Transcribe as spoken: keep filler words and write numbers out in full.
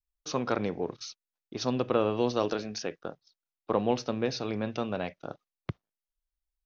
són carnívors i són depredadors d'altres insectes, però molts també s'alimenten de nèctar.